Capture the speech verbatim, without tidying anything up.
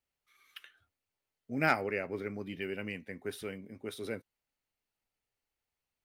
Un'aurea potremmo dire veramente in questo in in questo sen